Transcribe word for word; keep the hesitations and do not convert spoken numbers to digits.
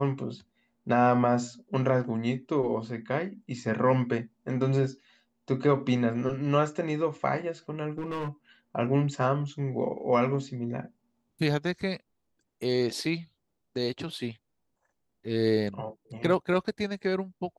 pues nada más un rasguñito o se cae y se rompe. Entonces, ¿tú qué opinas? ¿No, no has tenido fallas con alguno, algún Samsung o, o algo similar? Fíjate que eh, sí, de hecho sí. Eh, Ok. creo, creo que tiene que ver un poco